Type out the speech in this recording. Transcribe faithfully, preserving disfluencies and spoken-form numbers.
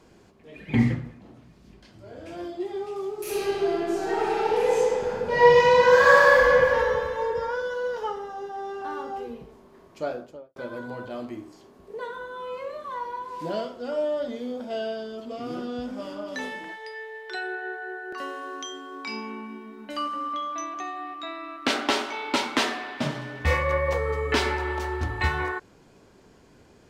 Try to try that like more downbeats. No, you have. No, no, you have my heart.